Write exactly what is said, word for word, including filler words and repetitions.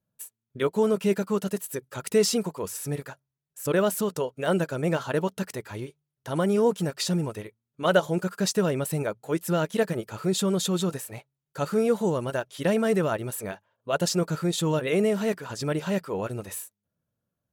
旅行の計画を立てつつ確定申告を進めるか。それはそうとなんだか目が腫れぼったくてかゆい。たまに大きなくしゃみも出る。まだ本格化してはいませんが、こいつは明らかに花粉症の症状ですね。花粉予報はまだ嫌い前ではありますが、私の花粉症は例年早く始まり早く終わるのです。